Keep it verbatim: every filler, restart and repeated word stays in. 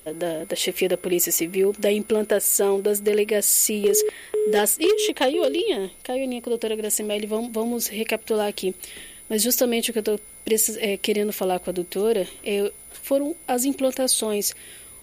da, da chefia da Polícia Civil, da implantação das delegacias, das... Ixi, caiu a linha? Caiu a linha com a doutora Gracimelli, vamos, vamos recapitular aqui. Mas justamente o que eu estou precis... é, querendo falar com a doutora é, foram as implantações.